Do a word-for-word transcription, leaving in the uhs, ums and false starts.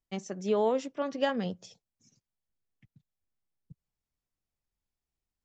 Essa de hoje para antigamente.